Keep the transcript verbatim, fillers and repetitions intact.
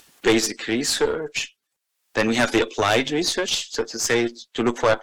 basic research. Then we have the applied research, so to say, to look for